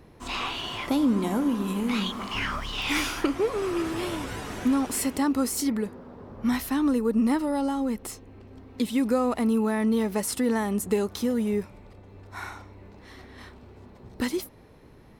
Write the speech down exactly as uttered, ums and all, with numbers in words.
They know you. They know you. Non, c'est impossible. My family would never allow it. If you go anywhere near Vestrylands, they'll kill you. But if